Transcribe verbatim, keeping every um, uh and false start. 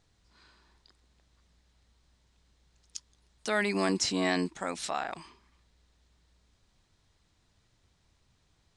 thirty-one ten profile.